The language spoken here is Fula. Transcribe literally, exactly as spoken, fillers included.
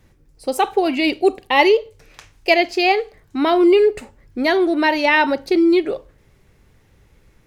so sappo e joyi août ari chrétien mawninto ñalngu Mariama cenniɗo